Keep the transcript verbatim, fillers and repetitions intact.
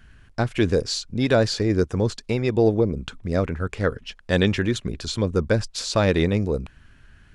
After this, need I say that the most amiable of women took me out in her carriage, and introduced me to some of the best society in England.